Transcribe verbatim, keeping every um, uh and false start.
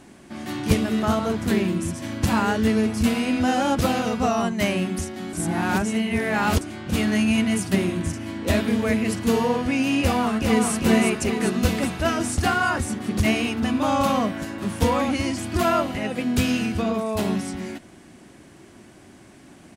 Give him all the praise. Hallelujah to him above all names. Signs in your out, healing in his veins. Everywhere his glory on display. Take a look at those stars, you can name them all. Before his throne, every knee falls.